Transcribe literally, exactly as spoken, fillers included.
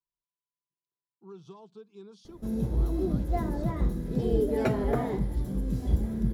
resulted in a Super Bowl.